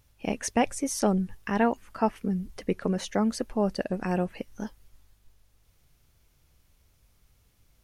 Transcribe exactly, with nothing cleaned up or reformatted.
He expects his son, Adolf Kaufmann, to become a strong supporter of Adolf Hitler.